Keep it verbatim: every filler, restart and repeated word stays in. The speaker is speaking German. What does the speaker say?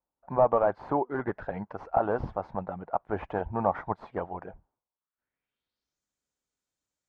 war bereits so ölgetränkt, dass alles, was man damit abwischte, nur noch schmutziger wurde.